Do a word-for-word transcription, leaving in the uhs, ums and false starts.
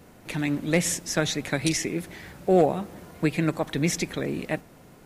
Becoming less socially cohesive, or we can look optimistically at